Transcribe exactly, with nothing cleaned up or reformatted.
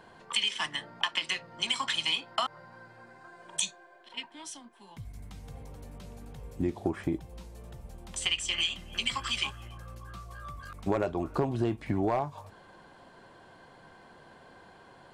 Téléphone. Appel de numéro privé. Oh. dix. Réponse en cours. Décrocher. Sélectionner. Numéro privé. Voilà, donc comme vous avez pu voir,